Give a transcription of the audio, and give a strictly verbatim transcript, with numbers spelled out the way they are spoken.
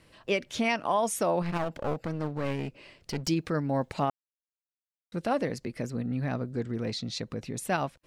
It can also help open the way to deeper, more positive with others, because when you have a good relationship with yourself,